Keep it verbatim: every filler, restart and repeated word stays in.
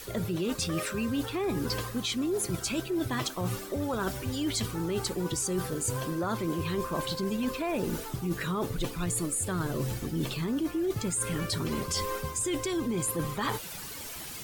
A V A T-free weekend, which means we've taken the V A T off all our beautiful made-to-order sofas, lovingly handcrafted in the U K. You can't put a price on style, but we can give you a discount on it. So don't miss the V A T